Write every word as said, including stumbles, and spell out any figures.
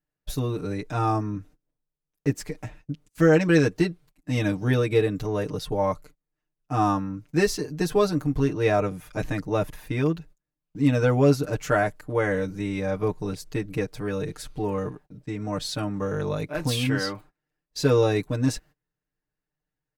Absolutely. Um, it's for anybody that did, you know, really get into Lightless Walk. Um, this this wasn't completely out of, I think, left field. You know, there was a track where the uh, vocalist did get to really explore the more somber, like, That's cleans. True. So, like, when this